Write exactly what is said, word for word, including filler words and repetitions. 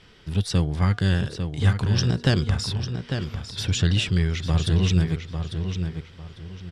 Zwrócę uwagę, jak różne tempa są. Słyszeliśmy już bardzo różne